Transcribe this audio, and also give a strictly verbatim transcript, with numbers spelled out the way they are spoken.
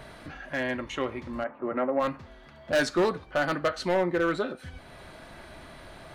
and I'm sure he can make you another one as good. Pay a hundred bucks more and get a reserve.